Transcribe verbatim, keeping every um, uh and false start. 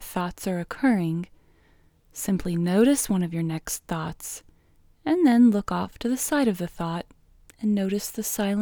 thoughts are occurring, simply notice one of your next thoughts, and then look off to the side of the thought and notice the silent